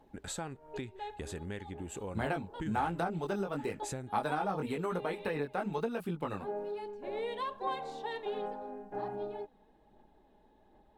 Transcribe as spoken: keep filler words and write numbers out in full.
Shanti ja sen merkitys on madam நான் தான் முதல்ல வந்தேன் அதனால அவர் என்னோட பைக் டயரை தான் முதல்ல ஃபில் பண்ணணும்